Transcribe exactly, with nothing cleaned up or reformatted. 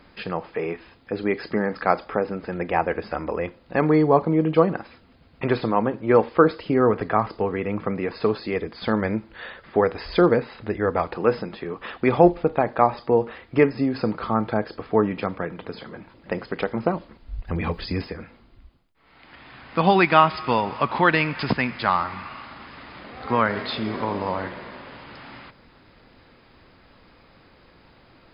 faith as we experience God's presence in the gathered assembly, and we welcome you to join us. In just a moment, you'll first hear with a gospel reading from the associated sermon for the service that you're about to listen to. We hope that that gospel gives you some context before you jump right into the sermon. Thanks for checking us out, and we hope to see you soon. The Holy Gospel according to Saint John. Glory to you, O Lord.